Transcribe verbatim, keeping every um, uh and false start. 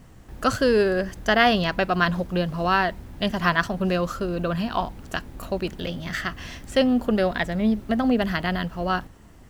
ก็คือจะได้อย่างเงี้ยไปประมาณหกเดือนเพราะว่าในสถานะของคุณเบลคือโดนให้ออกจากโควิดอะไรอย่างเงี้ยค่ะซึ่งคุณเบลอาจจะไม่ไม่ต้องมีปัญหาด้านนั้นเพราะว่า